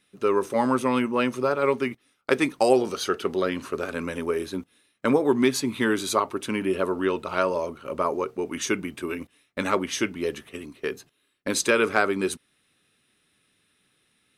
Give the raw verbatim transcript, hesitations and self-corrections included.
the reformers are only to blame for that. I don't think, I think all of us are to blame for that in many ways. And and what we're missing here is this opportunity to have a real dialogue about what, what we should be doing and how we should be educating kids. Instead of having this